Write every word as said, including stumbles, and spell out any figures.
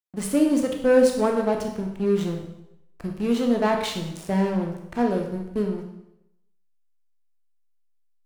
The scene is at first one of utter confusion, confusion of action, sound, colours and things.